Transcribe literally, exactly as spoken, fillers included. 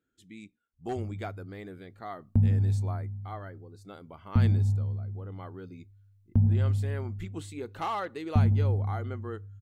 be boom, we got the main event card, and it's like, all right, well, it's nothing behind this though. Like, what am I really? You know what I'm saying? When people see a card, they be like, yo, I remember